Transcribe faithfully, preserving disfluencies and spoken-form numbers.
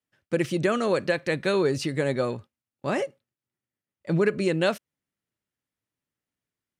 But if you don't know what DuckDuckGo is, you're going to go, what? And would it be enough